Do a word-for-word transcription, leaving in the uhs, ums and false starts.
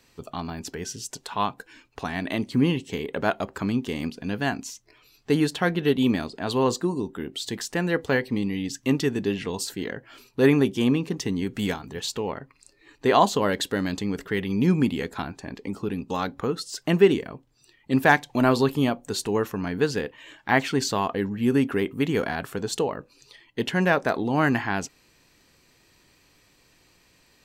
with online spaces to talk, plan, and communicate about upcoming games and events. They use targeted emails as well as Google Groups to extend their player communities into the digital sphere, letting the gaming continue beyond their store. They also are experimenting with creating new media content, including blog posts and video. In fact, when I was looking up the store for my visit, I actually saw a really great video ad for the store. It turned out that Lauren has